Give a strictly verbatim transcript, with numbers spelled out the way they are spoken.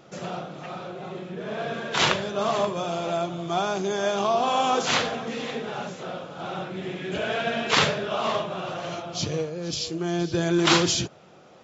چشم دلگوش